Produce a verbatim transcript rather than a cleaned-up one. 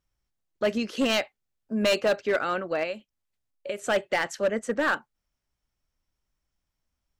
like you can't make up your own way. It's like that's what it's about.